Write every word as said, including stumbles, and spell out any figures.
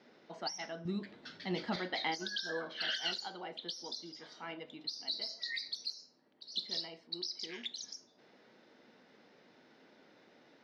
Also, I had a loop and it covered the end, the little sharp end. Otherwise, this will do just fine if you just bend it into a nice loop too.